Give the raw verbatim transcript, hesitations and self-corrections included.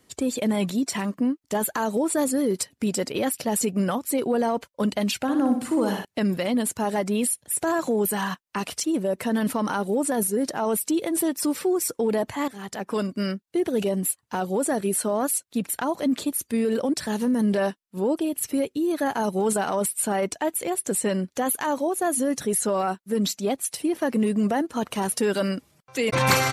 Richtig Energie tanken? Das Arosa Sylt bietet erstklassigen Nordseeurlaub und Entspannung pur im Wellnessparadies Spa Rosa. Aktive können vom Arosa Sylt aus die Insel zu Fuß oder per Rad erkunden. Übrigens, Arosa Resorts gibt's auch in Kitzbühel und Travemünde. Wo geht's für Ihre Arosa-Auszeit als erstes hin? Das Arosa Sylt Resort wünscht jetzt viel Vergnügen beim Podcast hören. Den